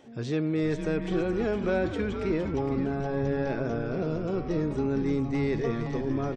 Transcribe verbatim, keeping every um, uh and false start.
Hashemi Sapshagam Bachurki Mona Denzalindire Toma